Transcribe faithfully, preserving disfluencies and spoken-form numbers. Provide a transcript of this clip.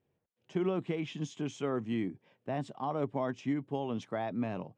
Two locations to serve you. That's Auto Parts U-Pull and Scrap Metal.